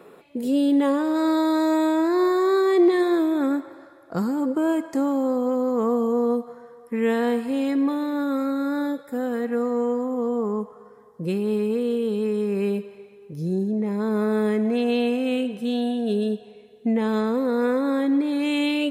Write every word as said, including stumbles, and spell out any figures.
गिनाना अब तो रहम करोगे, गिनाने गिनाने